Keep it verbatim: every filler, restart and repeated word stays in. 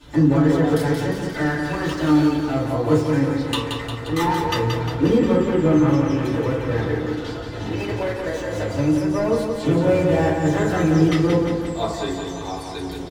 and Watershed Productions are a cornerstone of our Western and lastly, we need more people around to work together. We need to work for a sense of principles in a way that preserves our unique group.